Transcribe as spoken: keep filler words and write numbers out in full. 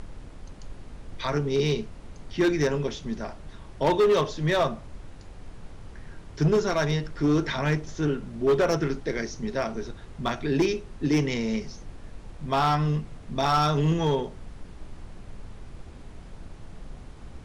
발음이 기억이 되는 것입니다. 어근이 없으면 듣는 사람이 그 단어의 뜻을 못 알아들을 때가 있습니다. 그래서 마글리리네스, 망, 망우,